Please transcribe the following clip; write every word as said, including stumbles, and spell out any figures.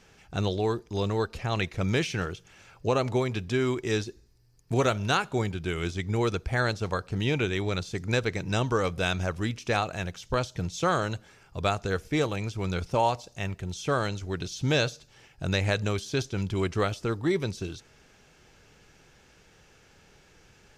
and the Lenoir County Commissioners. What I'm going to do is, what I'm not going to do is ignore the parents of our community when a significant number of them have reached out and expressed concern about their feelings when their thoughts and concerns were dismissed and they had no system to address their grievances.